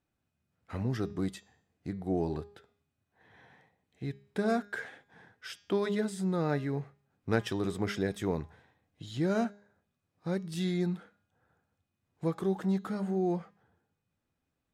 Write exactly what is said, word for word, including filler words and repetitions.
а может быть и голод. «Итак, что я знаю?» – начал размышлять он. «Я один, вокруг никого.